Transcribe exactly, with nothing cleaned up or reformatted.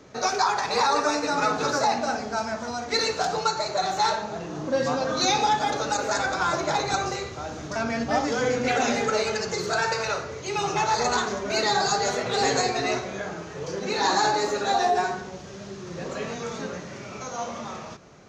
ఏం మాట్లాడుతున్నారు సార్ ఒక అధికారిగా ఉండి? ఇప్పుడు ఈమెను తీసుకురండి మీరు. ఈమె ఉన్నారా లేదా? మీరు ఎలా చేసినా లేదా? ఈమెని మీరు ఎలా చేసినా లేదా?